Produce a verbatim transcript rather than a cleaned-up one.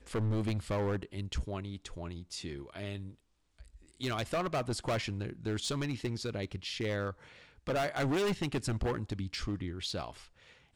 for moving forward in twenty twenty-two? And, you know, I thought about this question. There, there's so many things that I could share, but I, I really think it's important to be true to yourself.